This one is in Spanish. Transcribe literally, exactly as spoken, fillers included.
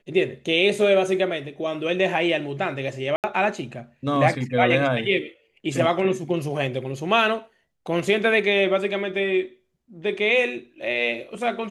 ¿Entiendes? Que eso es básicamente cuando él deja ahí al mutante que se lleva a la chica, No, deja que sí, se que lo vaya, que deja se la ahí. lleve, y se Sí. va con, su, con su gente, con los humanos, consciente de que básicamente, de que él, eh, o sea, con-